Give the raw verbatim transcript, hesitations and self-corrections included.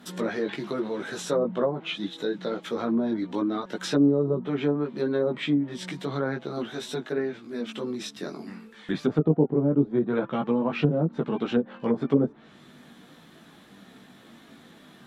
z Prahy jakýkoliv orchestr, ale proč? Když tady ta filharmonie je výborná, tak jsem měl za to, že je nejlepší, vždycky to hraje ten orchestr, který je v tom místě. No. Když jste se to poprvé dozvěděli, jaká byla vaše reakce, protože ono se to ne...